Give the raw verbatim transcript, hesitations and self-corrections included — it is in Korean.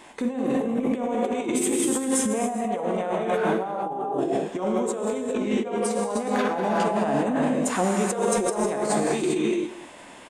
그는 국민병원들이 수술을 진행하는 역량을 강화하고 영구적인 인력 증원을 가능케 하는 장기적 재정 약속이